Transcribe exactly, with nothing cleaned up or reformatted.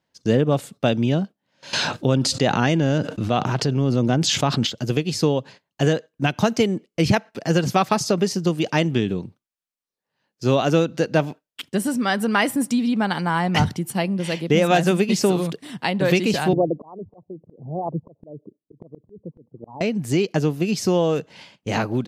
selber bei mir. Und der eine war, hatte nur so einen ganz schwachen, also wirklich so, also man konnte den, ich habe, also das war fast so ein bisschen so wie Einbildung. So, also da, da das ist, sind meistens die, die man anal macht, die zeigen das Ergebnis. Nee, aber so wirklich so, so eindeutig wirklich, an. Wo man gar nicht dachte, hä, hab ich da vielleicht interpretiert das jetzt rein? Seh, also wirklich so, ja gut,